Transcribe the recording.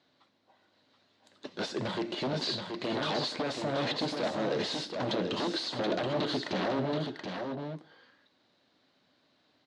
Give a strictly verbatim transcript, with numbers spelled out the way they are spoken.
das innere Kind gerne rauslassen möchtest, aber es unterdrückst, weil andere glauben, glauben,